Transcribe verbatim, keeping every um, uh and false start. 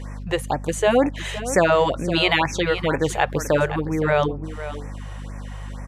this episode. So me and Ashley recorded this episode when we were